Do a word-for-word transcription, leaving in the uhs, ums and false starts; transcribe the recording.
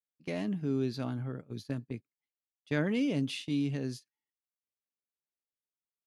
again, who is on her Ozempic journey, and she has